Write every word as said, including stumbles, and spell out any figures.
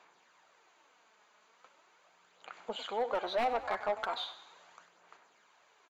Услуга ржава как алкаш.